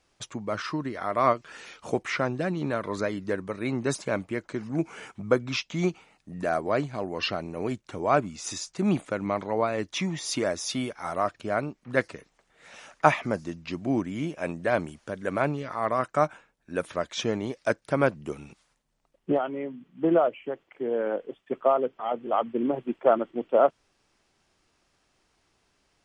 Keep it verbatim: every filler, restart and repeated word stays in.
و باشووری عراق خۆپیشاندانی ناڕزایی دەربڕین دەستیان پێکرد و بەگشتی داوای هەڵوەشانەوەی تەواوی سیستمی فەرمانڕەوایەتی و سیاسی عراقیان دەکرد. ئەحمەد جبوری ئەندامی پەرلەمانی عراقە لە فراکسیۆنی التمدن. يعني بلا شك استقالة عادل عبد المهدي كانت متأثرة